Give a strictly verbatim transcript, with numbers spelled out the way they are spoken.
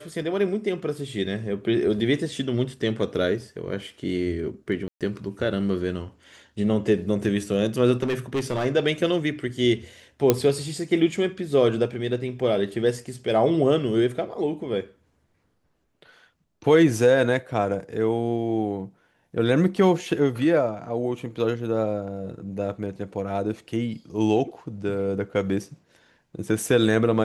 assim, eu demorei muito tempo pra assistir, né? Eu, per- eu devia ter assistido muito tempo atrás. Eu acho que eu perdi um tempo do caramba vendo, de não ter, não ter visto antes, mas eu também fico pensando, ainda bem que eu não vi, porque, pô, se eu assistisse aquele último episódio da primeira temporada e tivesse que esperar um ano, eu ia ficar maluco, velho. Pois é, né, cara? Eu. Eu lembro que eu, che- eu vi a, a- o último episódio da, da primeira temporada, eu fiquei louco da, da cabeça. Não sei se você lembra,